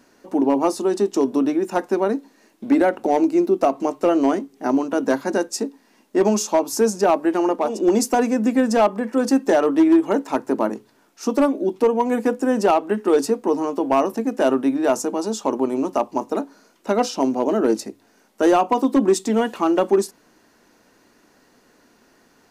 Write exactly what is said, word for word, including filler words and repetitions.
পূর্বাভাস রয়েছে চোদ্দো ডিগ্রি থাকতে পারে, বিরাট কম কিন্তু তাপমাত্রা নয় এমনটা দেখা যাচ্ছে। এবং সবশেষ যে আপডেট আমরা পাচ্ছি উনিশ তারিখের দিকের যে আপডেট রয়েছে তেরো ডিগ্রির ঘরে থাকতে পারে। সুতরাং উত্তরবঙ্গের ক্ষেত্রে যে আপডেট রয়েছে প্রধানত বারো থেকে তেরো ডিগ্রির আশেপাশে সর্বনিম্ন তাপমাত্রা থাকার সম্ভাবনা রয়েছে। তাই আপাতত বৃষ্টি নয়, ঠান্ডা পরিস্থিতি